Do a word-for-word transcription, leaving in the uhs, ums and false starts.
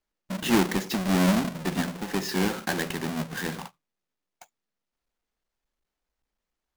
Gio Castiglioni devient professeur à l'Académie Brera.